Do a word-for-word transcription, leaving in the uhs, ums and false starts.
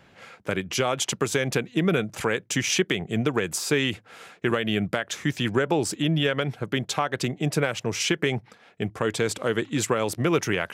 that it judged to present an imminent threat to shipping in the Red Sea. Iranian-backed Houthi rebels in Yemen have been targeting international shipping in protest over Israel's military action.